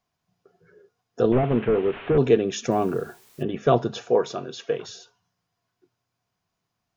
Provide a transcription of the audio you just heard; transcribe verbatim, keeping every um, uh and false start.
The Levanter was still getting stronger, and he felt its force on his face.